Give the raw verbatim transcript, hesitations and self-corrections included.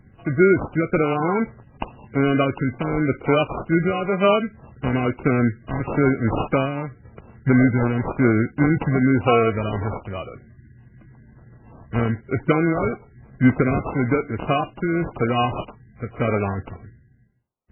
to do is flip it around, and I can find the correct screwdriver head, and I can actually install the new J M screw into the new hole that I just threaded. And if done right, you can actually get your top tools to last the threaded on time.